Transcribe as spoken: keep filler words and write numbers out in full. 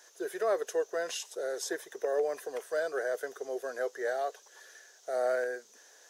So if you don't have a torque wrench, uh, see if you could borrow one from a friend or have him come over and help you out. Uh,